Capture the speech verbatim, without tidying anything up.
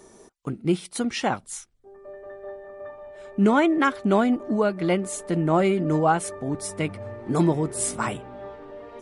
Und nicht zum Scherz. Neun nach neun Uhr glänzte neu Noahs Bootsdeck Nummer zwei.